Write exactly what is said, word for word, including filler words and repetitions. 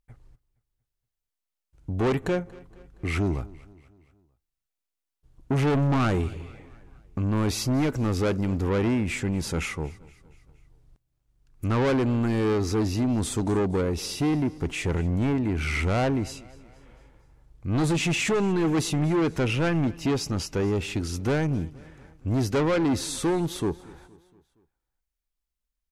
Борька жила. Уже май, но снег на заднем дворе еще не сошел. Наваленные за зиму сугробы осели, почернели, сжались, но защищенные восемью этажами тесно стоящих зданий не сдавались солнцу,